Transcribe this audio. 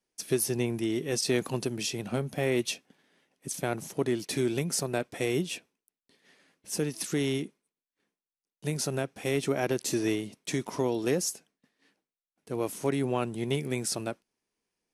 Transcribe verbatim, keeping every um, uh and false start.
Visiting the S E O Content Machine homepage, it's found forty-two links on that page. thirty-three links on that page were added to the to crawl list. There were forty-one unique links on that